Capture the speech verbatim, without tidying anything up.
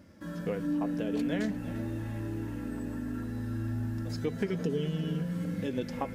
Let's go ahead and pop that in there. Let's go pick up the wing in the top